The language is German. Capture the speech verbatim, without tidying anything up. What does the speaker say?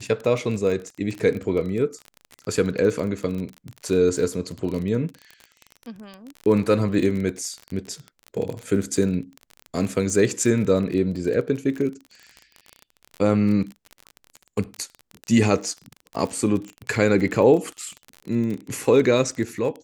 ich habe da schon seit Ewigkeiten programmiert. Also ich habe mit elf angefangen, das erste Mal zu programmieren. Mhm. Und dann haben wir eben mit, mit boah, fünfzehn, Anfang sechzehn dann eben diese App entwickelt. Ähm, und die hat absolut keiner gekauft. Vollgas gefloppt.